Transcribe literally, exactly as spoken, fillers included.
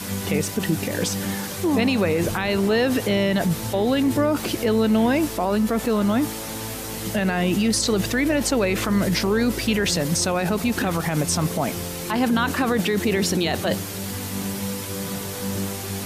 case, but who cares? Oh. Anyways, I live in Bolingbrook, Illinois. Bolingbrook, Illinois. And I used to live three minutes away from Drew Peterson, so I hope you cover him at some point. I have not covered Drew Peterson yet, but